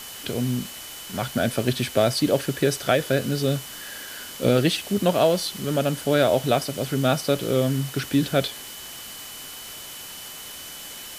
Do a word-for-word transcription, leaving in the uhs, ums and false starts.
Und macht mir einfach richtig Spaß. Sieht auch für P S drei Verhältnisse äh, richtig gut noch aus, wenn man dann vorher auch Last of Us Remastered ähm, gespielt hat.